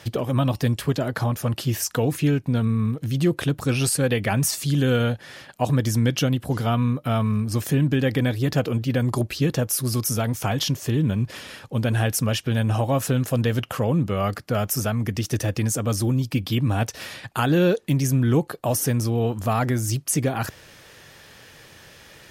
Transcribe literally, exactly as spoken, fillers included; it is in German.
Es gibt auch immer noch den Twitter-Account von Keith Schofield, einem Videoclip-Regisseur, der ganz viele, auch mit diesem Midjourney-Programm, ähm, so Filmbilder generiert hat und die dann gruppiert hat zu sozusagen falschen Filmen und dann halt zum Beispiel einen Horrorfilm von David Cronenberg da zusammengedichtet hat, den es aber so nie gegeben hat. Alle in diesem Look aus den so vage siebziger, achtziger